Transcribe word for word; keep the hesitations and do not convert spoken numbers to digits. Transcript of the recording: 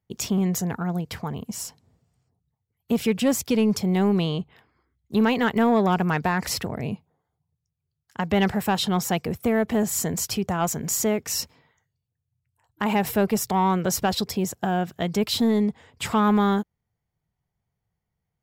teens and early twenties. If you're just getting to know me, you might not know a lot of my backstory. I've been a professional psychotherapist since two thousand six. I have focused on the specialties of addiction, trauma,